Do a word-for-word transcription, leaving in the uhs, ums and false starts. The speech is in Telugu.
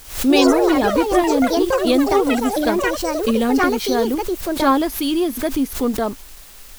మేము మీ అభిప్రాయానికి ఎంతో విలువిస్తాం. ఇలాంటి విషయాలు చాలా సీరియస్ గా తీసుకుంటాం.